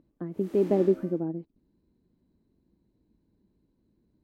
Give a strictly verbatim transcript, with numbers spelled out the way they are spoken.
I think they better be quick about it.